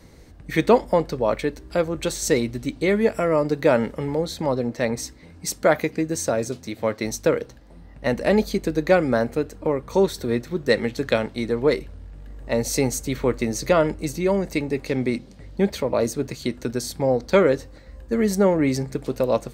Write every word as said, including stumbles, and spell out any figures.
If you don't want to watch it, I will just say that the area around the gun on most modern tanks is practically the size of T fourteen's turret, and any hit to the gun mantlet or close to it would damage the gun either way. And since T fourteen's gun is the only thing that can be neutralized with a hit to the small turret, there is no reason to put a lot of